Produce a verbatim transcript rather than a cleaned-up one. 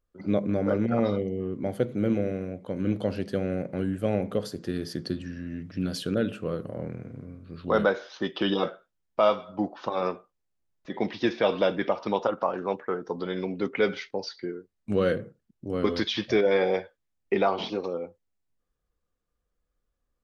No- Normalement, D'accord. euh, bah, en fait, même, en, quand, même quand j'étais en, en U vingt encore, c'était, c'était du, du national, tu vois. Alors, euh, je Ouais, jouais. bah, c'est qu'il y a pas beaucoup, enfin, c'est compliqué de faire de la départementale, par exemple, étant donné le nombre de clubs, je pense que Ouais, ouais, faut ouais. tout de suite euh, élargir. euh.